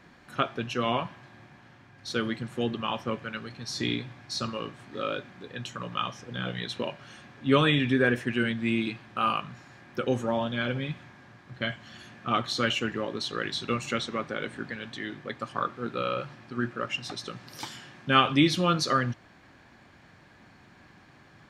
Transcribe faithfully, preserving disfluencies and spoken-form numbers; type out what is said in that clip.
cut the jaw so we can fold the mouth open and we can see some of the, the internal mouth anatomy as well. You only need to do that if you're doing the, um, the overall anatomy, okay? Because uh, I showed you all this already, so don't stress about that if you're going to do like the heart or the, the reproduction system. Now, these ones are in